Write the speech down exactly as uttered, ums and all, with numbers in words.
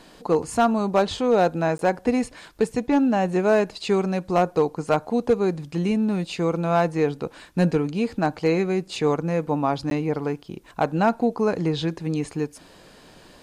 Самую большую одна из актрис постепенно одевает в черный платок, закутывает в длинную черную одежду, на других наклеивает черные бумажные ярлыки. Одна кукла лежит вниз лицом.